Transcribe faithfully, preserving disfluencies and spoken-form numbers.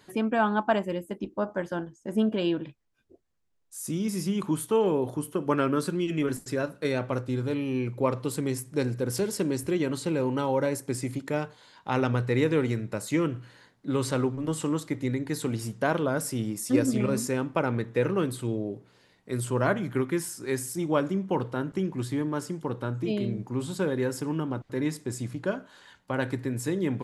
Siempre van a aparecer este tipo de personas. Es increíble. Sí, sí, sí, justo, justo, bueno, al menos en mi universidad, eh, a partir del cuarto semestre, del tercer semestre ya no se le da una hora específica a la materia de orientación. Los alumnos son los que tienen que solicitarlas y si así lo Ujú. desean para meterlo en su, en su horario. Y creo que es, es igual de importante, inclusive más importante, y que Sí. incluso se debería hacer una materia específica para que te enseñen.